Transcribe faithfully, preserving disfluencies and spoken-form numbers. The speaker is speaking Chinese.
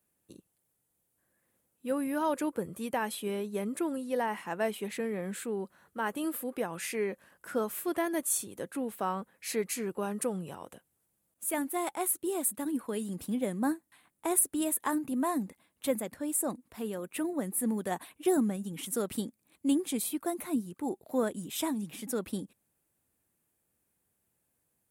由于澳洲本地大学严重依赖海外学生人数，马丁福表示，可负担得起的住房是至关重要的。想在 S B S 当一回影评人吗？ S B S On Demand 正在推送配有中文字幕的热门影视作品，您只需观看一部或以上影视作品，